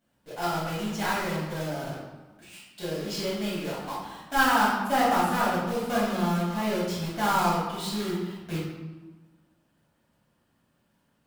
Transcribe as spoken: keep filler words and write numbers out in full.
呃美丽佳人的的一些内容哦。那在法萨尔的部分呢，他有提到就是比